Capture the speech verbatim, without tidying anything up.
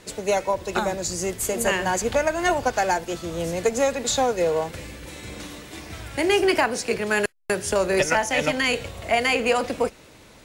Που διακόπτω και ah. μπαίνω συζήτηση έτσι από την άσχετη, αλλά δεν έχω καταλάβει τι έχει γίνει. Δεν ξέρω το επεισόδιο εγώ. Δεν έγινε κάποιο συγκεκριμένο επεισόδιο. Εσάς έχει ένα, ένα ιδιότυπο